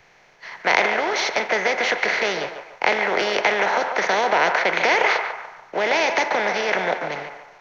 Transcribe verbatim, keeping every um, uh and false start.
ما قالوش انت ازاي تشك فيا، قال له ايه؟ قال له حط صوابعك في الجرح ولا تكن غير مؤمن.